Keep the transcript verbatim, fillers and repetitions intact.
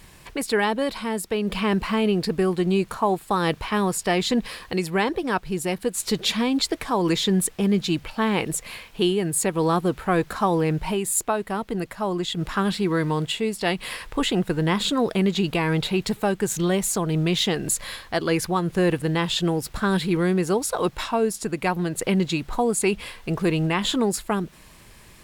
Mister Abbott has been campaigning to build a new coal-fired power station and is ramping up his efforts to change the Coalition's energy plans. He and several other pro-coal M Ps spoke up in the Coalition party room on Tuesday, pushing for the National Energy Guarantee to focus less on emissions. At least one-third of the Nationals party room is also opposed to the government's energy policy, including Nationals front